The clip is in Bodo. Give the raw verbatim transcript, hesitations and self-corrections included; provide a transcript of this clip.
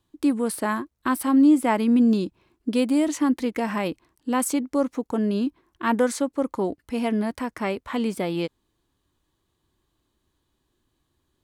दिवसआ आसामनि जारिमिननि गेदेर सान्थ्रि गाहाय लाचित बरफुकननि आदर्शफोरखौ फेहेरनो थाखाय फालिजायो।